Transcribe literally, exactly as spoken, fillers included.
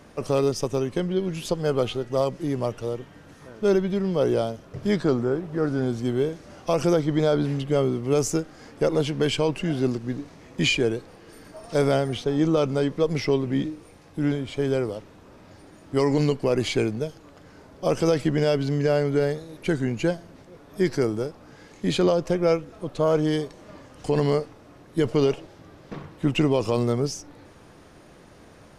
Markalardan satarken bile ucuz satmaya başladık, daha iyi markaları. Evet. Böyle bir durum var yani. Yıkıldı gördüğünüz gibi. Arkadaki bina bizim binamız. Burası yaklaşık beş altı yüz yıllık bir iş yeri. Efendim işte yıllarında yıpratmış olduğu bir ürün şeyler var. Yorgunluk var iş yerinde. Arkadaki bina bizim binamızdan çökünce yıkıldı. İnşallah tekrar o tarihi konumu yapılır. Kültür Bakanlığımız